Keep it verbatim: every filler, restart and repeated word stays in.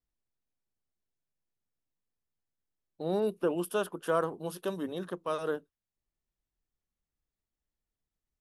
Mm, ¿te gusta escuchar música en vinil? Qué padre.